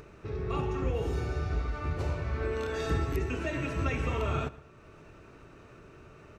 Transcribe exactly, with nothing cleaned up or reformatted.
After all, it's the safest place on Earth.